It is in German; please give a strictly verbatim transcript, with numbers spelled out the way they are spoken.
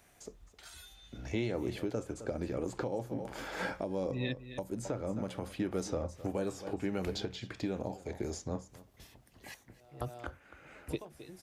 Nee, aber ich will das jetzt gar nicht alles kaufen. Aber yeah, yeah. auf Instagram manchmal viel besser. Wobei das Problem ja mit ChatGPT dann auch weg ist, ne? Ja.